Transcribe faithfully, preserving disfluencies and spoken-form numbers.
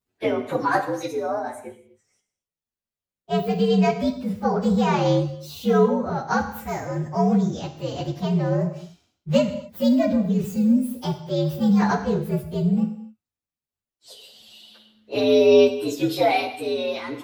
Det var på meget positivt overrasket. Ja, fordi det der gik, du får det her show og optræden oveni, at, at det kan noget. Hvem tænker du ville synes, at sådan en her oplevelse er spændende? Øh, det synes jeg, at øh,